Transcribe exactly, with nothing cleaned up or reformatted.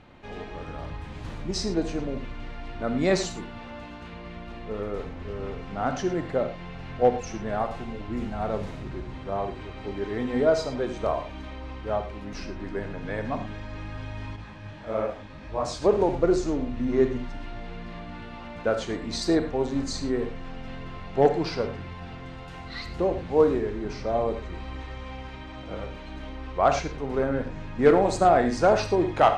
ovog programa. Mislim da ćemo na mjestu e, e, načelnika općine, ako mu vi naravno budete dali povjerenje, ja sam već dao, ja tu više dileme nemam, e, vas vrlo brzo ubijediti da će iz te pozicije pokušati što bolje rješavati e, vaše probleme, jer on zna i zašto i kako.